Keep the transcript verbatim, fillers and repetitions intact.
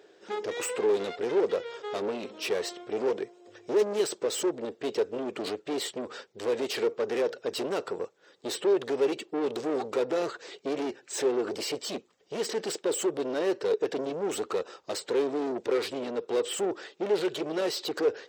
Так устроена природа, а мы часть природы. Я не способна петь одну и ту же песню два вечера подряд одинаково. Не стоит говорить о двух годах или целых десяти. Если ты способен на это, это не музыка, а строевые упражнения на плацу или же гимнастика